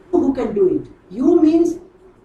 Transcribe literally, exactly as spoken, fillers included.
who can do it. You means